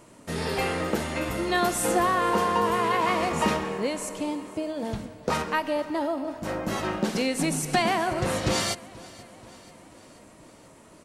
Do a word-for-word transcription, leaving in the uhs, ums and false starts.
No sighs, this can't be love. I get no dizzy spells.